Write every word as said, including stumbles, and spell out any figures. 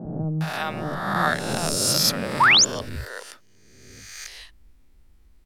Um, um, sort of